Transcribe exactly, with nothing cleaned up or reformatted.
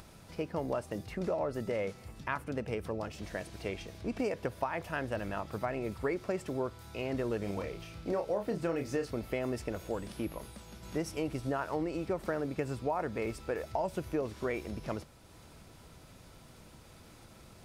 take home less than two dollars a day after they pay for lunch and transportation. We pay up to five times that amount, providing a great place to work and a living wage. You know, orphans don't exist when families can afford to keep them. This ink is not only eco-friendly because it's water-based, but it also feels great and becomes